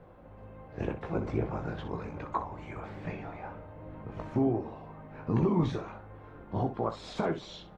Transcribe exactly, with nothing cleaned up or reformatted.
There are plenty of others willing to call you a failure, a fool, a loser, a hopeless souse.